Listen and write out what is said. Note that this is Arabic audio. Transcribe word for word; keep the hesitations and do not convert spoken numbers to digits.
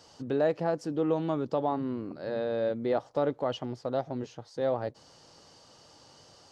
بلاك هاتس دول هم طبعا آه، بيخترقوا عشان مصالحهم الشخصية وهكذا.